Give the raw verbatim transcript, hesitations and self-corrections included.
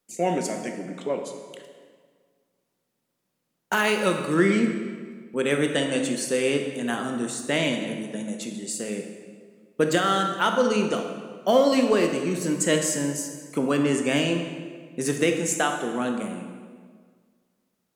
performance, I think, will be close. I agree with everything that you said, and I understand everything that you just said. But, John, I believe the only way the Houston Texans can win this game is if they can stop the run game.